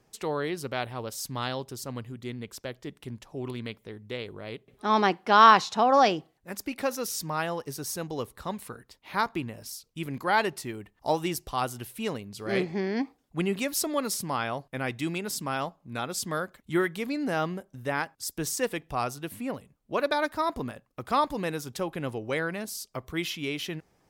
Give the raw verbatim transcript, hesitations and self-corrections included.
Stories about how a smile to someone who didn't expect it can totally make their day, right? Oh my gosh, totally. That's because a smile is a symbol of comfort, happiness, even gratitude, all these positive feelings, right? Mm-hmm. When you give someone a smile, and I do mean a smile, not a smirk, you're giving them that specific positive feeling. What about a compliment? A compliment is a token of awareness, appreciation,